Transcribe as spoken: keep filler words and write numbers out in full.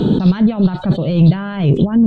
สามารถยอมรับกับตัวเองได้ว่า